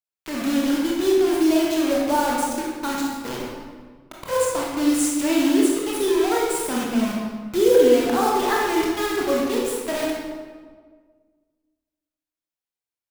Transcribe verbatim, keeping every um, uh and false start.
The beauty of nature regards to artistry. Prospecting strings is immense something. Beauty and all the other intangible gifts that